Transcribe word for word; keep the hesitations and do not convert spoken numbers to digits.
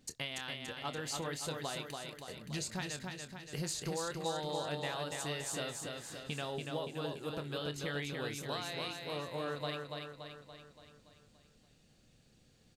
and, and other sorts of like, like, like just kind of, kind of historical analysis of, of you know, what, what, what the military was like, or, or like, like